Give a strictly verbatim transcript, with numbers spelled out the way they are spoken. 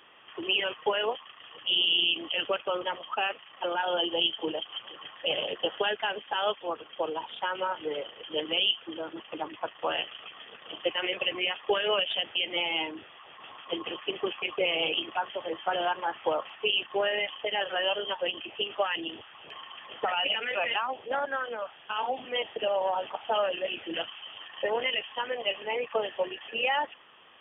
sumido en fuego y el cuerpo de una mujer al lado del vehículo, eh, que fue alcanzado por por las llamas de, del vehículo. No sé, la mujer fue este, también prendida a fuego. Ella tiene entre cinco y siete impactos del disparo de arma de fuego. Sí, puede ser alrededor de unos veinticinco años. No, no, no, a un metro al costado del vehículo. Según el examen del médico de policía,